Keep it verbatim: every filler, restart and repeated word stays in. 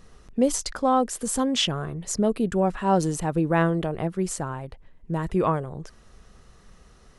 Mist clogs the sunshine, smoky dwarf houses have we round on every side. Matthew Arnold.